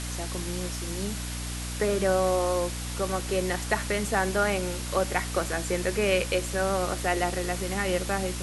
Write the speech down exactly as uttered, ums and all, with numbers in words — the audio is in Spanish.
ya conmigo sin mí, pero como que no estás pensando en otras cosas. Siento que eso, o sea, las relaciones abiertas, eso